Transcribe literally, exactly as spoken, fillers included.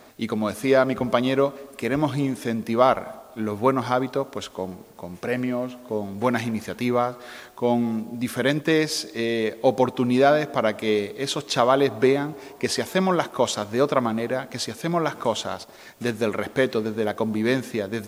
Y como decía mi compañero, queremos incentivar los buenos hábitos pues con, con premios, con buenas iniciativas, con diferentes eh, oportunidades para que esos chavales vean que si hacemos las cosas de otra manera, que si hacemos las cosas desde el respeto, desde la convivencia, desde